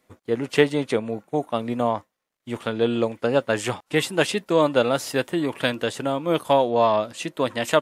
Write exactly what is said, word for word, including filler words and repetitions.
giờ lúc chơi chơi chợ mù cố gắng đi nó dục lên lên lồng tới ra tại gió cái sinh ta ship tuần đó là sẽ thấy dục lên tại sao nó mới khó và ship tuần nhà shop